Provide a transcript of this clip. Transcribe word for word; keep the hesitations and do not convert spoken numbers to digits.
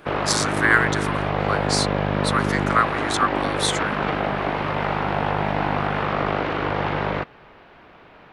This is a very difficult place, so I think that I will use our pulse string.